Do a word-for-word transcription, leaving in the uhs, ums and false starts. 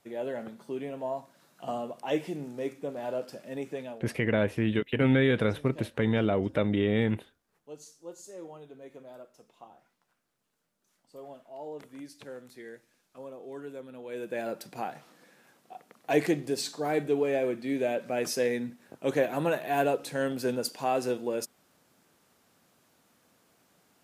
together. I'm including them all. Um, I can make them add up to anything I want. Es que gracias, y yo quiero un medio de transporte para irme a la U también. Let's let's say I wanted to make them add up to pi. So I want all of these terms here. I want to order them in a way that they add up to pi. I could describe the way I would do that by saying, okay, I'm going to add up terms in this positive list.